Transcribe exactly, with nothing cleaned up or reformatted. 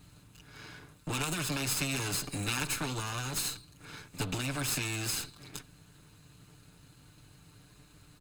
What others may see as natural laws, the believer sees